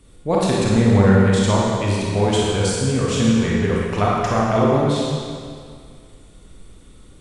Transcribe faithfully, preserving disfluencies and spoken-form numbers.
What's it to me whether his talk is the voice of destiny or simply a bit of claptrap eloquence?